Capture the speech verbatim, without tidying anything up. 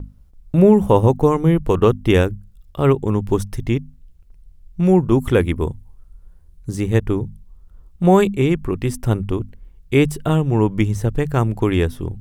মোৰ সহকৰ্মীৰ পদত্যাগ আৰু অনুপস্থিতিত মোৰ দুখ লাগিব যিহেতু মই এই প্ৰতিষ্ঠানটোত এইচ আৰ মুৰব্বী হিচাপে কাম কৰি আছোঁ।